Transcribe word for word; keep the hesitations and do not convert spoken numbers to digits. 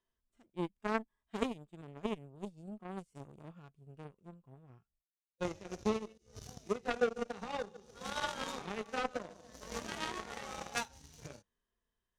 七月間喺原住民委員會演講嘅時候，有下邊嘅錄音講話。